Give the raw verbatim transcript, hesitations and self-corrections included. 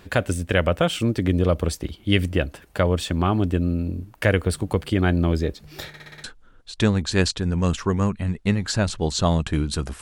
cată-ți de treaba ta și nu te gândi la prostii. Evident, ca orice mamă din care a crescut copiii în anii nouăzeci. Still exist in the most remote and inaccessible solitudes of the